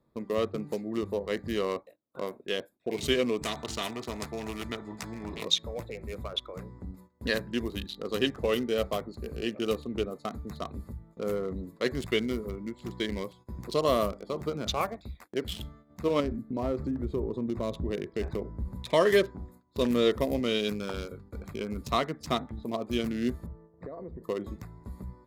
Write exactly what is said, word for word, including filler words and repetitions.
som gør, at den får mulighed for rigtig at og, ja, producere noget damp og samle, så man får noget lidt mere volumen ud. Og skorstenen, det er faktisk køjlen. Ja, lige præcis. Altså helt køjlen, det er faktisk ikke det, der som binder tanken sammen. Øhm, rigtig spændende øh, nyt system også. Og så er der, ja, så er der den her. Target. Jeps. Det var en meget stil, vi så, og som vi bare skulle have effekt på. Target, som øh, kommer med en, øh, en target-tank, som har de her nye keramiske køjler.